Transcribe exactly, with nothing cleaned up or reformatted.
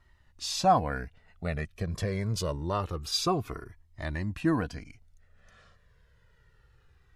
sour when it contains a lot of sulfur and impurity.